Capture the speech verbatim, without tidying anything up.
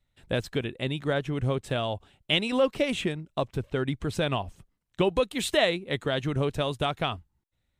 That's good at any Graduate Hotel, any location, up to thirty percent off. Go book your stay at graduate hotels dot com.